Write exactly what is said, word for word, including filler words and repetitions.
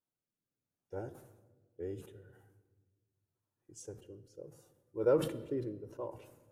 That baker, he said to himself, without completing the thought.